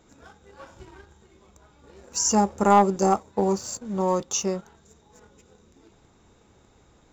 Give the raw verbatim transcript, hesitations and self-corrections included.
вся правда о с ночи